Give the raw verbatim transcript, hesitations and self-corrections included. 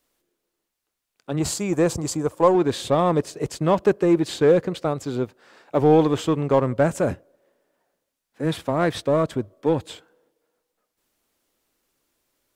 And you see this, and you see the flow of this psalm. It's, it's not that David's circumstances have, have all of a sudden gotten better. Verse five starts with but.